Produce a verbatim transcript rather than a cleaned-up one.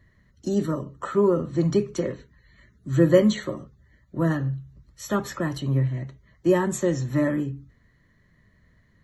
evil, cruel, vindictive, revengeful, well, stop scratching your head. The answer is very